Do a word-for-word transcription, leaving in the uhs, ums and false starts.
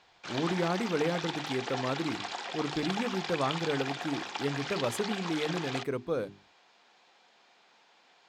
ஓடி ஆடி விளையாடுறதுக்கு ஏத்த மாதிரி ஒரு பெரிய வீட்ட வாங்குற அளவுக்கு என்கிட்ட வசதி இல்லையேன்னு நினைக்கிறப்ப